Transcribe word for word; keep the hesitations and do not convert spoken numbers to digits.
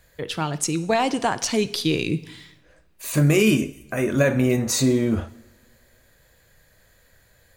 spirituality. Where did that take you? For me, it led me into